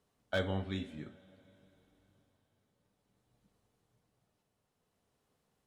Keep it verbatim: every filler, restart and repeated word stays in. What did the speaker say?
I won't leave you.